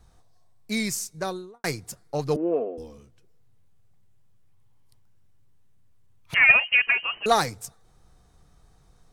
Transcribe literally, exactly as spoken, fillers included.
is the light of the world. Light